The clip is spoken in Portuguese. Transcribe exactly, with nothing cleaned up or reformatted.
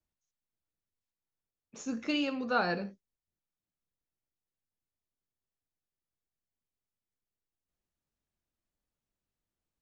Se queria mudar.